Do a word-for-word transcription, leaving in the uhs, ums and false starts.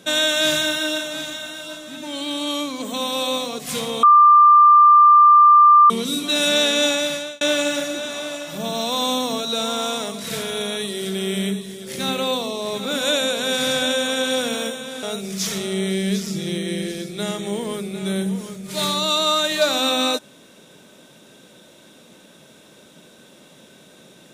حالم خیلی خرابه، من چیزی نمونده باید